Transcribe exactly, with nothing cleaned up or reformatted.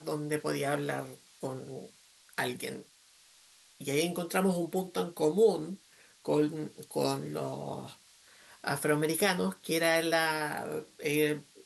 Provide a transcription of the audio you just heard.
donde podía hablar con alguien. Y ahí encontramos un punto en común con, con los afroamericanos, que era la, eh,